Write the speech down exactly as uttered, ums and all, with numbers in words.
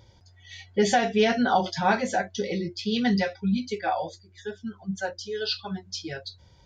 Deshalb werden auch tagesaktuelle Themen der Politiker aufgegriffen und satirisch kommentiert.